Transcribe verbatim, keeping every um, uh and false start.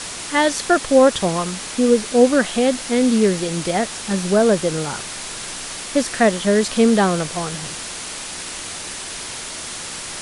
As for poor Tom, he was over head and ears in debt as well as in love. His creditors came down upon him.